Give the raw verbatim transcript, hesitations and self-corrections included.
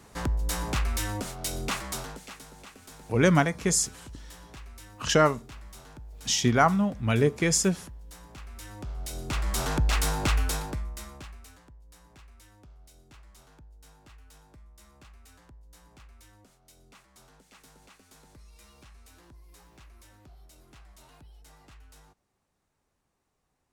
עולה מלא כסף. עכשיו, שילמנו מלא כסף.